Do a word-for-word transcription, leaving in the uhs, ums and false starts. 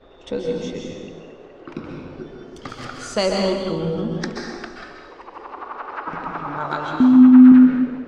Tchauzinho, cheiro. Série noturna. Embalagem.